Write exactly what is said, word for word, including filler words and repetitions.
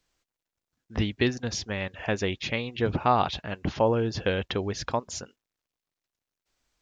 The businessman has a change of heart and follows her to Wisconsin.